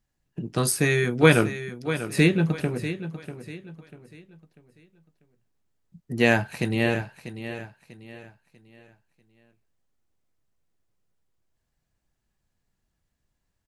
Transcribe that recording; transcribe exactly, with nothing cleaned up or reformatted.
Entonces, bueno, sí, lo encontré bueno. Ya, genial.